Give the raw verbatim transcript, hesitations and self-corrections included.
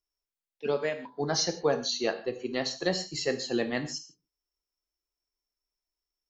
Trobem una seqüència de finestres i sense elements.